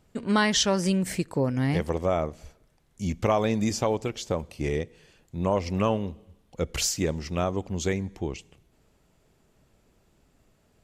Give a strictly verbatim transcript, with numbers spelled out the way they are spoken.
mais sozinho ficou, não é? É verdade. E para além disso há outra questão, que é, nós não apreciamos nada o que nos é imposto.